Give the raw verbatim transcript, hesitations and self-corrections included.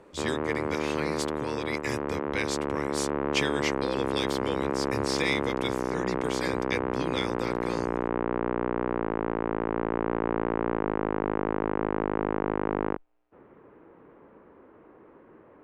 So you're getting the highest quality at the best price. Cherish all of life's moments and save up to thirty percent at Blue Nile dot com.